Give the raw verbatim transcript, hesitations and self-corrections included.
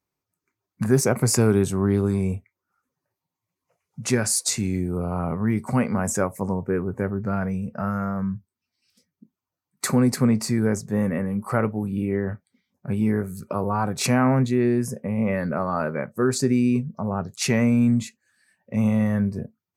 This episode is really just to uh, reacquaint myself a little bit with everybody. Um, twenty twenty-two has been an incredible year, a year of a lot of challenges and a lot of adversity, a lot of change. And